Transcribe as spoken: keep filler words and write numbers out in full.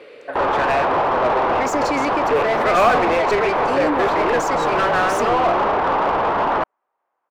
queste چیزی که تو فهرست مهاجرتین و فهرست شناسی